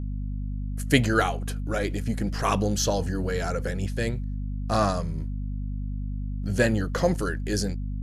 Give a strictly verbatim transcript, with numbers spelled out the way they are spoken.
figure out, right? If you can problem solve your way out of anything, um, then your comfort isn't